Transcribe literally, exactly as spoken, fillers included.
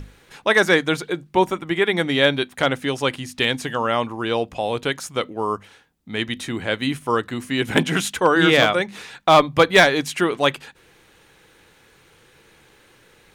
Like I say, there's both at the beginning and the end, it kind of feels like he's dancing around real politics that were maybe too heavy for a goofy adventure story or yeah. something. Um, but yeah, it's true. Like,